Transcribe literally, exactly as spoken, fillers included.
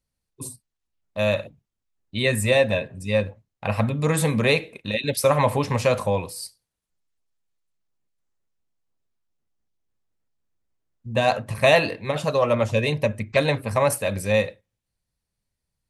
بص، آه هي زياده زياده. انا حبيت بروسن بريك لان بصراحه ما فيهوش مشاهد خالص. ده تخيل مشهد ولا مشهدين، انت بتتكلم في خمس اجزاء.